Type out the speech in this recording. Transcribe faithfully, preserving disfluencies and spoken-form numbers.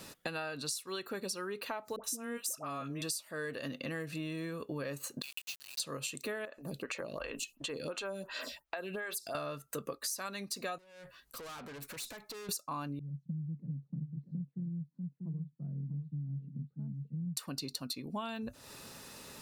And uh, just really quick as a recap, listeners, um, you just heard an interview with Doctor Soroshi Garrett and Doctor Cheryl J. Oja, editors of the book Sounding Together, Collaborative Perspectives on U S Music in the twenty-first Century, published by twenty twenty-one.